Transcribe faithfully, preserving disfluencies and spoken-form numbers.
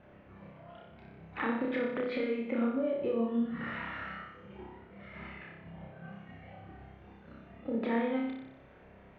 হালকা চপটা ছেড়ে দিতে হবে এবং জানি না